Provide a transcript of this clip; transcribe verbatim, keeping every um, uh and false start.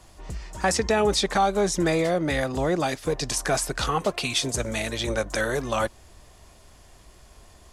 I sit down with Chicago's mayor, Mayor Lori Lightfoot, to discuss the complications of managing the third largest